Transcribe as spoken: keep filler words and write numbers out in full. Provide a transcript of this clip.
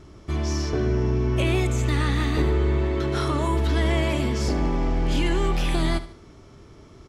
It's not hopeless. You can